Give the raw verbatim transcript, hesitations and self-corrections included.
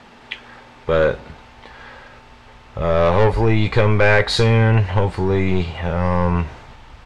But uh, hopefully you come back soon. Hopefully um,